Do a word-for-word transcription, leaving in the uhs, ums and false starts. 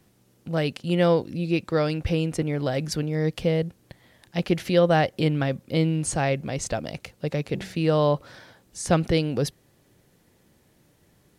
like, you know, you get growing pains in your legs when you're a kid. I could feel that in my, inside my stomach. Like I could feel something was